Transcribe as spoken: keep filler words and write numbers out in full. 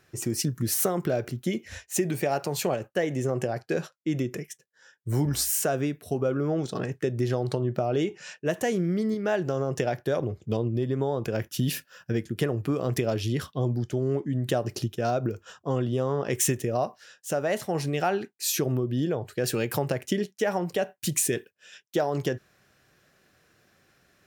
et c'est aussi le plus simple à appliquer, c'est de faire attention à la taille des interacteurs et des textes. Vous le savez probablement, vous en avez peut-être déjà entendu parler, la taille minimale d'un interacteur, donc d'un élément interactif avec lequel on peut interagir, un bouton, une carte cliquable, un lien, et cetera. Ça va être en général sur mobile, en tout cas sur écran tactile, quarante-quatre pixels. quarante-quatre